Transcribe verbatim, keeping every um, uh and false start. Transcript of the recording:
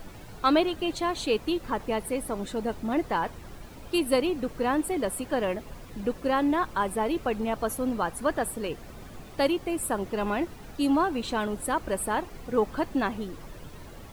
अमेरिकेच्या शेती खात्याचे संशोधक म्हणतात की जरी डुकरांचे लसीकरण डुकरांना आजारी पडण्यापासून वाचवत असले तरी ते संक्रमण किंवा विषाणूचा प्रसार रोखत नाही.